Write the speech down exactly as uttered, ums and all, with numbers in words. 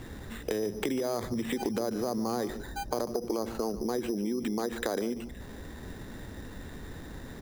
é, criar dificuldades a mais para a população mais humilde, mais carente.